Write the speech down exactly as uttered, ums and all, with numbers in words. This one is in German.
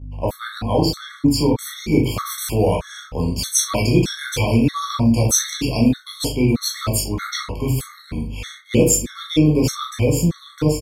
auf Ausbildung zur Pflegekraft vor und zwei Drittel Teilnehmer haben tatsächlich einen Ausbildungsplatz oder Job gefunden. Jetzt ist das Hessen das